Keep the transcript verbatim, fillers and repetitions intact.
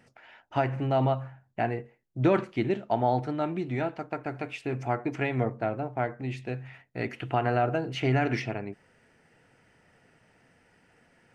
Python'da ama yani dört gelir ama altından bir dünya tak tak tak tak işte farklı frameworklerden, farklı işte e, kütüphanelerden şeyler düşer hani